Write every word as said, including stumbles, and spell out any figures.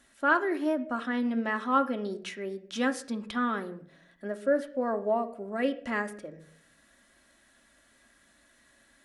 Father hid behind a mahogany tree just in time, and the first boar walked right past him.